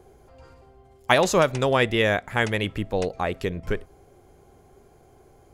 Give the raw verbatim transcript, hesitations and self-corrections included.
I also have no idea how many people I can put